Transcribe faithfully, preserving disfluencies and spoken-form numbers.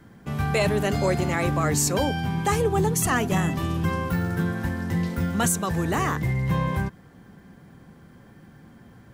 Better than ordinary bar soap dahil walang sayang. Mas mabula.